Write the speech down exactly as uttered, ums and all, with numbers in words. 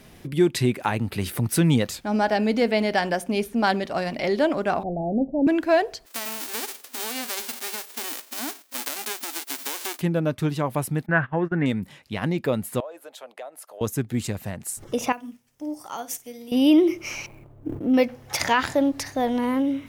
Bibliothek eigentlich funktioniert. Nochmal, damit ihr, wenn ihr dann das nächste Mal mit euren Eltern oder auch alleine kommen könnt. Kinder natürlich auch was mit nach Hause nehmen. Jannik und Zoe sind schon ganz große Bücherfans. Ich habe ein Buch ausgeliehen mit Drachen drinnen.